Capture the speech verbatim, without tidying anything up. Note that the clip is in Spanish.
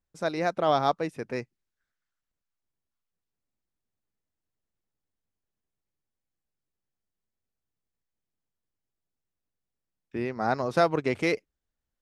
salís a trabajar para I C T. Sí, mano, o sea, porque es que